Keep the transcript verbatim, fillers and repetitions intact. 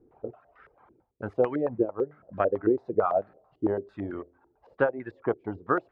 And so we endeavor, by the grace of God, here to study the scriptures verse